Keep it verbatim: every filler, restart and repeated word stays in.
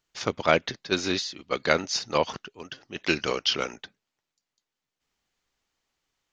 verbreitete sich über ganz Nord- und Mitteldeutschland.